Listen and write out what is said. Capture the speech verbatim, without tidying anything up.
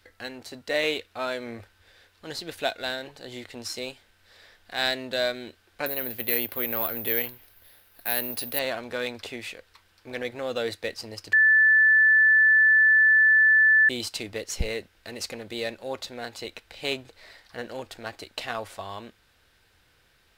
and today I'm on a super flatland, as you can see, and um, by the name of the video you probably know what I'm doing. And today I'm going to show, I'm going to ignore those bits in this tutorial, these two bits here, and it's going to be an automatic pig and an automatic cow farm.